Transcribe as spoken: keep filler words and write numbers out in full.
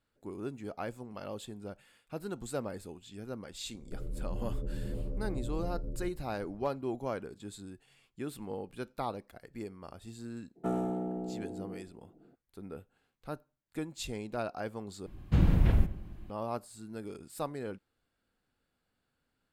鬼，我真的觉得 iPhone 买到现在，他真的不是在买手机，他在买信仰，知道吗？那你说他这一台五万多块的，就是有什么比较大的改变吗？其实基本上没什么，真的。它跟前一代的 iPhone 十，然后它只是那个上面的